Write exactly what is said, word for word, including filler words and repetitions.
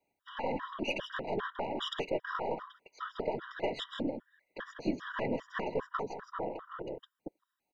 dass dies eines Tages Ausdruck findet.